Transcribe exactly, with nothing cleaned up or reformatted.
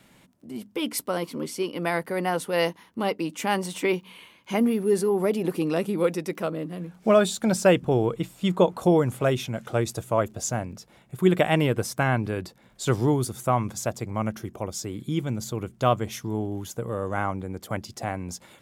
these big spikes, and we're seeing America and elsewhere, might be transitory. Henry was already looking like he wanted to come in. Henry. Well, I was just going to say, Paul, if you've got core inflation at close to five percent, if we look at any of the standard sort of rules of thumb for setting monetary policy, even the sort of dovish rules that were around in the twenty tens,